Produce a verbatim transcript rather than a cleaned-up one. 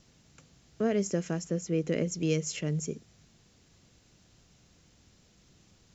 What IS The fastest Way to S B S Transit